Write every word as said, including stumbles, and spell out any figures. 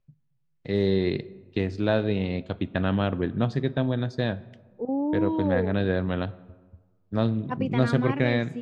eh, que es la de Capitana Marvel. No sé qué tan buena sea, pero pues me dan Uh, ganas de vérmela. No, no Capitana sé por Marvel, qué. sí.